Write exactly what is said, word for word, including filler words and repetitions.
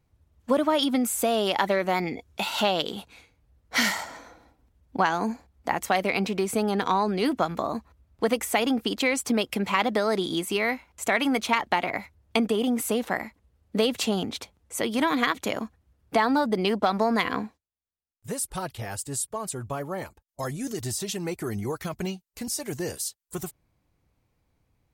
What do I even say other than, hey? Well, that's why they're introducing an all-new Bumble, with exciting features to make compatibility easier, starting the chat better, and dating safer. They've changed, so you don't have to. Download the new Bumble now. This podcast is sponsored by Ramp. Are you the decision maker in your company? Consider this. For the